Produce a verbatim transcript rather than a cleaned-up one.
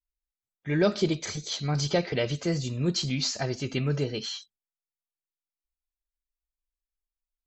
Le loch électrique m'indiqua que la vitesse du Nautilus avait été modérée.